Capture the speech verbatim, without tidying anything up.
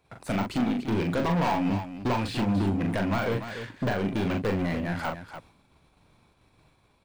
สำนักพิมพ์อื่นๆก็ต้องลองลองชิมดูเหมือนกันว่าเออแบบอื่นๆมันเป็นไงนะครับ